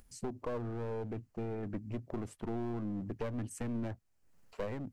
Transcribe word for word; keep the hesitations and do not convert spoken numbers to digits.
سكر، بت بتجيب كوليسترول، بتعمل سمنه، فاهم؟